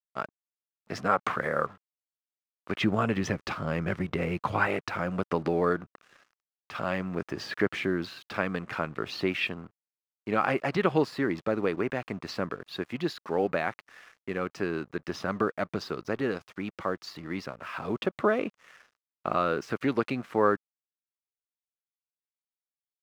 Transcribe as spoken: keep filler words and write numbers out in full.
is not prayer. What you want to do is have time every day, quiet time with the Lord, time with His scriptures, time in conversation. You know, I, I did a whole series, by the way, way back in December. So if you just scroll back, you know, to the December episodes, I did a three-part series on how to pray. Uh, so if you're looking for